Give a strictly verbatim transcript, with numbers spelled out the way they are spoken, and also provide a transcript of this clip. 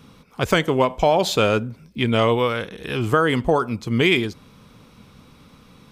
I think of what Paul said, you know, uh, it was very important to me.